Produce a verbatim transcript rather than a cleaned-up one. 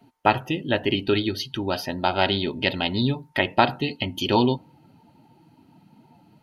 Parte la teritorio situas en Bavario, Germanio kaj parte en Tirolo.